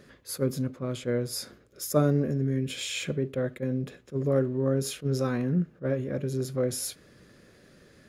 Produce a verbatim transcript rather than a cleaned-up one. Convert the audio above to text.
swords into plowshares. The sun and the moon shall be darkened. The Lord roars from Zion, right? He utters his voice